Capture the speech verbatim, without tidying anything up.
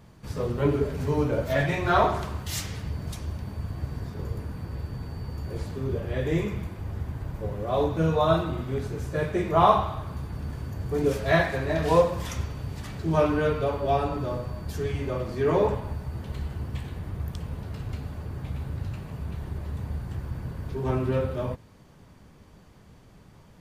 So we're going to do the adding now. So let's do the adding. For router one, you use the static route. We're going to add the network two hundred dot one dot three dot zero. two hundred dot